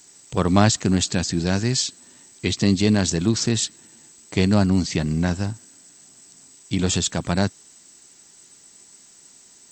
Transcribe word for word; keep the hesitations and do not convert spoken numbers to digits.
por más que nuestras ciudades estén llenas de luces que no anuncian nada y los escaparates